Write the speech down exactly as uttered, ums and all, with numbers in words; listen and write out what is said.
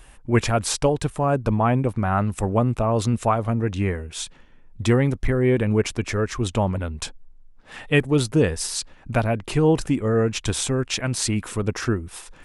which had stultified the mind of man for one thousand five hundred years, during the period in which the Church was dominant. It was this that had killed the urge to search and seek for the truth,